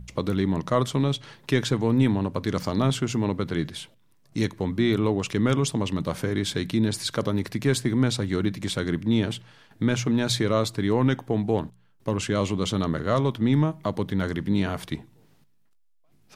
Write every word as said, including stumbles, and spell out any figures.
Παντελεήμων Κάρτσονας και εξεβονίμων ο πατήρ Αθανάσιος Ημονοπετρίτης. Η εκπομπή «Λόγος και μέλος» θα μας μεταφέρει σε εκείνες τις κατανυκτικές στιγμές αγιορείτικης αγρυπνίας μέσω μιας σειράς τριών εκπομπών, παρουσιάζοντας ένα μεγάλο τμήμα από την αγρυπνία αυτή.